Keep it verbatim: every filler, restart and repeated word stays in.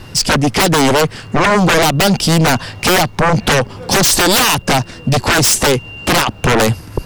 rischia di cadere lungo la banchina che è appunto costellata di queste trappole.